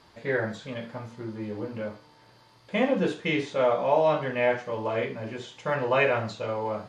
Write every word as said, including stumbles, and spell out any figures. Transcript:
here and seen it come through the window. Painted this piece uh, all under natural light, and I just turned the light on so uh,